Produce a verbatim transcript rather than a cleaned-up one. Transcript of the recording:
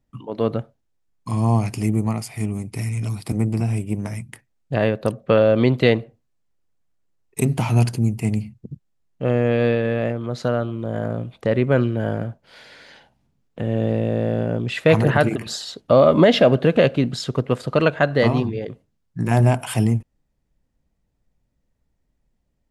الموضوع ده. اه هتلاقيه بيمارس حلو، انت يعني لو اهتميت بده هيجيب معاك. ايوه. طب آه، مين تاني؟ انت حضرت مين تاني؟ آه مثلا آه تقريبا آه آه مش فاكر محمد ابو حد، تريكة. بس اه ماشي ابو تريكة اكيد، بس كنت بفتكر لك حد قديم اه يعني. لا لا خلينا